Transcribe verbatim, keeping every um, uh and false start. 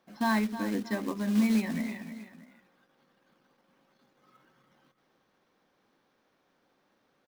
Apply for the job of a millionaire.